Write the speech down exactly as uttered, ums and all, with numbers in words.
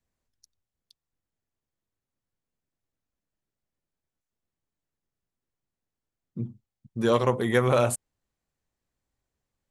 دي اغرب اجابة.